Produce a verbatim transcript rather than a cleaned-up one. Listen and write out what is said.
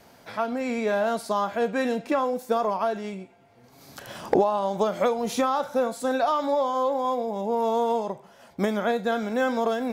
حمية صاحب الكوثر علي واضح وشاخص الأمور من عدم نمر